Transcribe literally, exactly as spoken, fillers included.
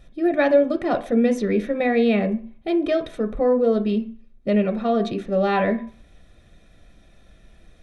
You had rather look out for misery for Mary Ann, and guilt for poor Willoughby, than an apology for the latter.